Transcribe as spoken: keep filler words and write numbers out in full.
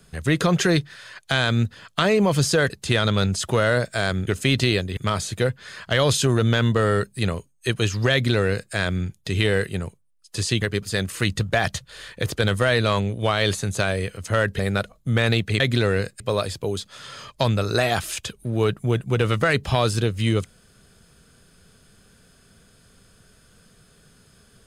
every country. Um, I'm of a certain Tiananmen Square um, graffiti and the massacre. I also remember, you know, it was regular um, to hear, you know, to see people saying free Tibet. It's been a very long while since I have heard playing that. Many people, regular people, I suppose, on the left would, would, would have a very positive view of